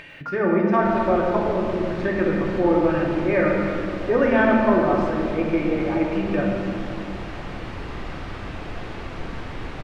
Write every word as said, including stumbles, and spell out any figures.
Too, we talked about a couple of them in particular before we went on the air. Ileana Pro Wrestling, aka I P W.